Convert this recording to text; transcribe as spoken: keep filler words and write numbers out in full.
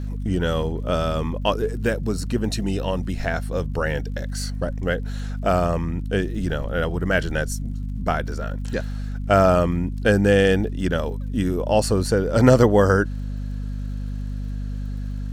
you know, um, that was given to me on behalf of brand X. Right. Right. Um, you know, and I would imagine that's by design. Yeah. Um, and then, you know, you also said another word.